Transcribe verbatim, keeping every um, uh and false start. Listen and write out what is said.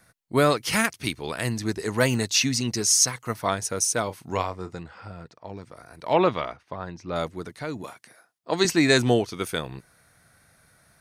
Well, Cat People ends with Irena choosing to sacrifice herself rather than hurt Oliver, and Oliver finds love with a co-worker. Obviously, there's more to the film.